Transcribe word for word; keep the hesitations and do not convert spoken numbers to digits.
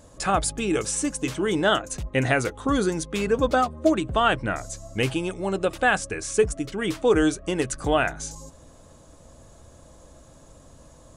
top speed of sixty-three knots, and has a cruising speed of about forty-five knots, making it one of the fastest sixty-three footers in its class.